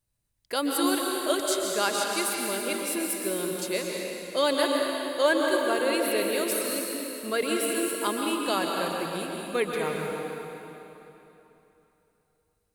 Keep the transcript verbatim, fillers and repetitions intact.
کمزور أچھ گاش کِس مٲہِر سٕنٛز کٲم چھےٚ عٲنکہٕ عٲنکہٕ ورٲے ذٔریعو سۭتۍ مریض سٕنٛز عملی کارکردٕگی بٔڑراوٕنۍ۔